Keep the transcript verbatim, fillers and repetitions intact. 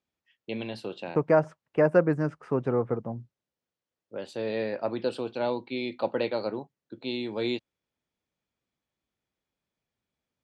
ये मैंने सोचा है। तो क्या कैसा बिजनेस सोच रहे हो फिर तुम? वैसे अभी तो सोच रहा हूँ कि कपड़े का करूँ, क्योंकि वही